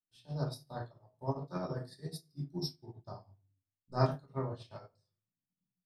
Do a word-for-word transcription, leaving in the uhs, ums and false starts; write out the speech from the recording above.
Això destaca la porta d'accés tipus portal, d'arc rebaixat.